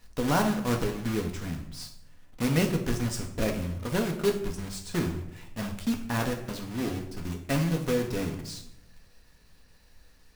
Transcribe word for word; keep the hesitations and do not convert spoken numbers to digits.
The latter are the Leo dreams. They make a business of begging, a very good business too, and keep at it as a rule to the end of their days.